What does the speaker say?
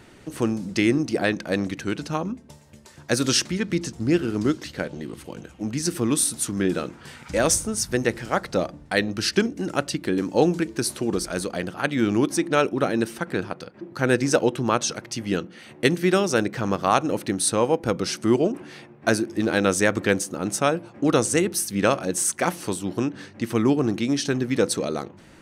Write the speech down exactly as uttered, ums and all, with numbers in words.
von denen, die einen getötet haben? Also das Spiel bietet mehrere Möglichkeiten, liebe Freunde, um diese Verluste zu mildern. Erstens, wenn der Charakter einen bestimmten Artikel im Augenblick des Todes, also ein Radionosignal oder eine Fackel hatte, kann er diese automatisch aktivieren. Entweder seine Kameraden auf dem Server per Beschwörung, also in einer sehr begrenzten Anzahl, oder selbst wieder als Scaff versuchen, die verlorenen Gegenstände wiederzuerlangen.